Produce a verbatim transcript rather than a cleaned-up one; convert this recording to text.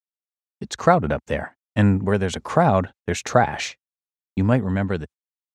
It's crowded up there, and where there's a crowd, there's trash. You might remember that